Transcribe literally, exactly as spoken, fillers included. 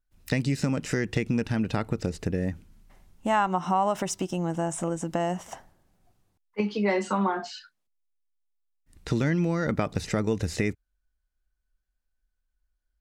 Thank you so much for taking the time to talk with us today. Yeah, mahalo for speaking with us, Elizabeth. Thank you guys so much. To learn more about the struggle to save